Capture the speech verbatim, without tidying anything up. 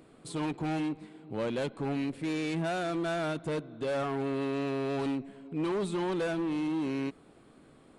أنفسكم ولكم فيها ما تدعون نزلا